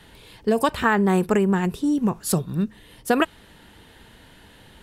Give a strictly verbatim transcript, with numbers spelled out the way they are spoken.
แล้วก็ทานในปริมาณที่เหมาะสมสำหรับ